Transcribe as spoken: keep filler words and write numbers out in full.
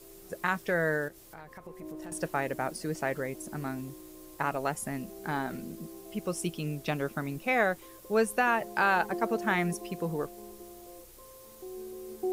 after a couple of people testified about suicide rates among adolescent um, people seeking gender-affirming care, was that uh, a couple times people who were